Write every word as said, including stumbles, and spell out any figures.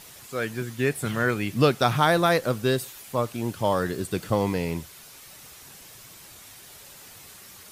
It's like, just gets him early. Look, the highlight of this fucking card is the co-main.